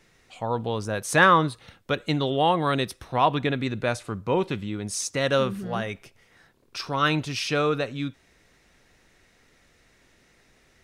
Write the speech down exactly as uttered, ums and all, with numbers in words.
horrible as that sounds, but in the long run, it's probably going to be the best for both of you instead of mm-hmm. like trying to show that you